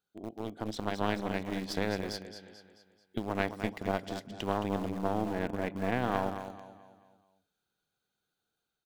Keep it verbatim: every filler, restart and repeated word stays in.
what comes to my mind when I hear you say that is, when I think about just dwelling in the moment right now,